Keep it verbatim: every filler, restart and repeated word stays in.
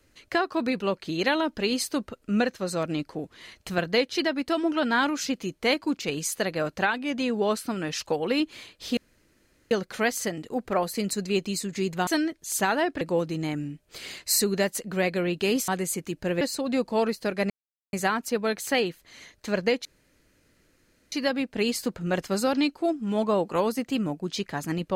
kako bi blokirala pristup mrtvozorniku, tvrdeći da bi to moglo narušiti tekuće istrage o tragediji u osnovnoj školi Hill Crescent u prosincu dvije tisuće dvadeset. Sada je pre godine. Sudac Gregory Gacy dvadeset prve sudio korist organizacije WorkSafe, tvrdeći da bi pristup mrtvozorniku mogao ugroziti mogući kazneni